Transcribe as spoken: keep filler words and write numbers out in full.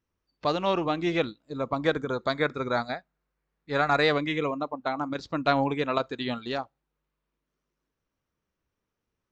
பதினோரு வங்கிகள் இதில் பங்கேற்கிற பங்கெடுத்துருக்குறாங்க. இதெல்லாம் நிறைய வங்கிகள் என்ன பண்ணிட்டாங்கன்னா மெர்ஜ் பண்ணிட்டாங்க. உங்களுக்கே நல்லா தெரியும் இல்லையா?